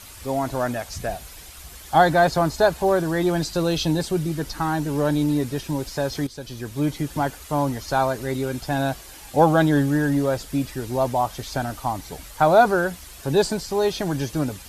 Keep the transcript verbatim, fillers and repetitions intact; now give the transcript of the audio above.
go on to our next step. Alright guys, so on step four of the radio installation, this would be the time to run any additional accessories such as your Bluetooth microphone, your satellite radio antenna, or run your rear U S B to your glove box or center console. However, for this installation, we're just doing a